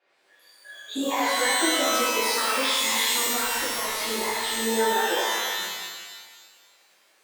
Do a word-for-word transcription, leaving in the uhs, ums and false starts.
He has represented the Scottish national basketball team at junior level.